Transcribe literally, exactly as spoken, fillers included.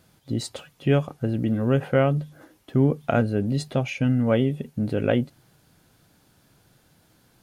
This structure has been referred to as a distortion wave in the light.